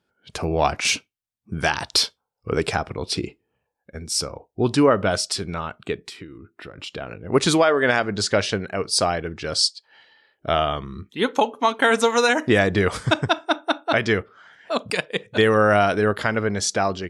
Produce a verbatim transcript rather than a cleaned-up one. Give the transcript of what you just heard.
to watch that with a capital T. And so we'll do our best to not get too drenched down in it, which is why we're going to have a discussion outside of just... Um, do you have Pokemon cards over there? Yeah, I do. I do. Okay. They were uh, they were kind of a nostalgic